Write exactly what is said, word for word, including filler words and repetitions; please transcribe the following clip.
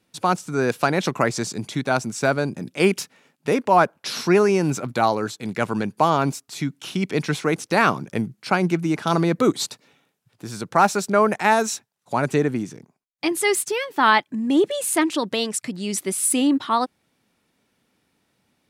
response to the financial crisis in two thousand seven and eight, they bought trillions of dollars in government bonds to keep interest rates down and try and give the economy a boost. This is a process known as quantitative easing. And so Stan thought maybe central banks could use the same policy